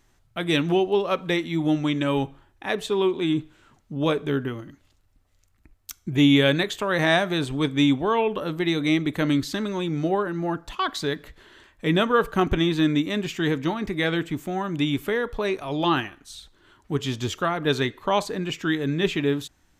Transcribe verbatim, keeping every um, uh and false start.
again, we'll, we'll update you when we know absolutely what they're doing. The uh, next story I have is, with the world of video game becoming seemingly more and more toxic, a number of companies in the industry have joined together to form the Fair Play Alliance, which is described as a cross-industry initiative